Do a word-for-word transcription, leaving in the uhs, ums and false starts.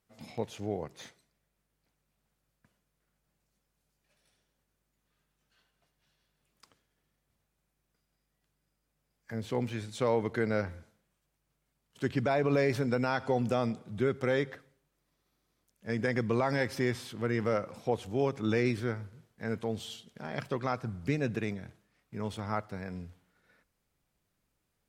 Gods woord. En soms is het zo, we kunnen een stukje Bijbel lezen en daarna komt dan de preek. En ik denk het belangrijkste is wanneer we Gods woord lezen en het ons ja, echt ook laten binnendringen in onze harten. En